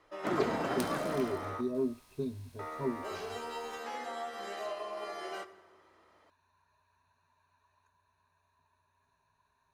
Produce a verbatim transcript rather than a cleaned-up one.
The tale of the old king had told them.